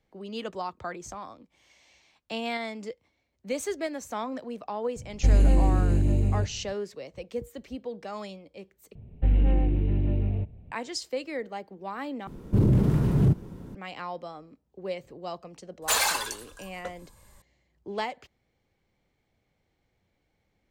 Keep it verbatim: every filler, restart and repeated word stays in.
we need a block party song. And this has been the song that we've always introed our our shows with. It gets the people going. It's I just figured, like, why not my album with Welcome to the Block Party and let